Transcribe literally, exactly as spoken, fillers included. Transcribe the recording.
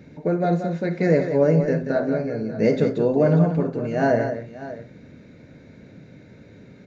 El Barça fue que dejó de intentarlo en el... De hecho, tuvo buenas oportunidades.